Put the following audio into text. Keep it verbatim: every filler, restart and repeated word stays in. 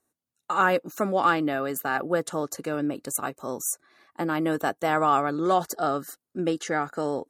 I, from what I know, is that we're told to go and make disciples. And I know that there are a lot of matriarchal